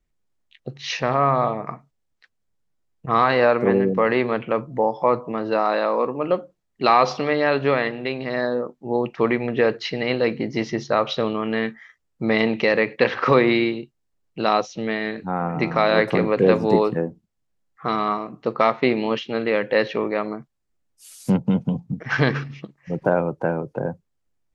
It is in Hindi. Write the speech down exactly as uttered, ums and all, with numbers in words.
अच्छा। हाँ यार, तो मैंने पढ़ी, मतलब बहुत मजा आया। और मतलब लास्ट में यार जो एंडिंग है वो थोड़ी मुझे अच्छी नहीं लगी, जिस हिसाब से उन्होंने मेन कैरेक्टर को ही लास्ट में हाँ, वो दिखाया कि थोड़ी मतलब वो। ट्रेजिक है। हाँ, तो काफी इमोशनली अटैच हो गया मैं। होता है, होता है, होता है।